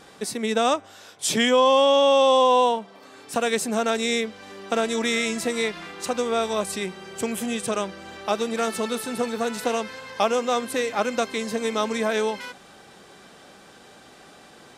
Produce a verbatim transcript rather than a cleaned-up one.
있습니다. 주여, 살아계신 하나님, 하나님 우리 인생의 사도바울과 같이 종순이처럼 아돈이란 서두슨 성교사님처럼 아름답게 인생을 마무리하여